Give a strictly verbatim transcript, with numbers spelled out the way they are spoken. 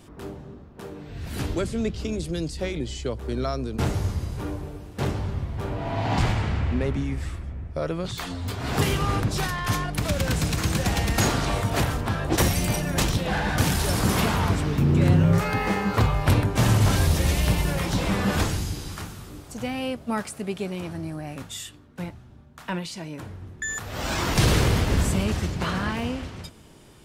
We're from the Kingsman Tailors shop in London. Maybe you've heard of us? Today marks the beginning of a new age. Wait, I'm gonna show you. Say goodbye